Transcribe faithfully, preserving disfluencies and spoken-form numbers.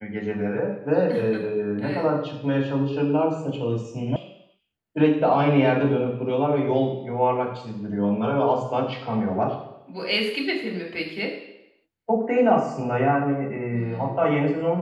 geceleri ve, eee, ne Evet. kadar çıkmaya çalışırlarsa çalışsınlar, sürekli aynı yerde dönüp duruyorlar ve yol yuvarlak çizdiriyor onlara ve asla çıkamıyorlar. Bu eski bir film mi peki? Çok değil aslında, yani, eee, Hımm. hatta yeni sezonu